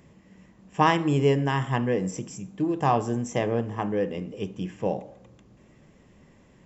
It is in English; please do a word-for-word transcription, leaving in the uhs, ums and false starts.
five million nine hundred and sixty two thousand seven hundred and eighty four